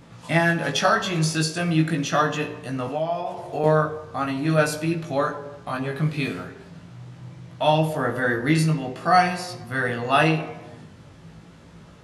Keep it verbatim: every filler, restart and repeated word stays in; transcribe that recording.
And a charging system, you can charge it in the wall or on a U S B port on your computer. All for a very reasonable price, very light,